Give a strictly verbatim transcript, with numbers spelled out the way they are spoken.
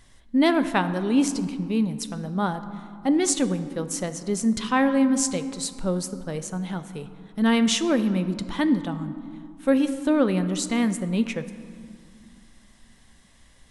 never found the least inconvenience from the mud, and Mister Wingfield says it is entirely a mistake to suppose the place unhealthy, and I am sure he may be depended on, for he thoroughly understands the nature of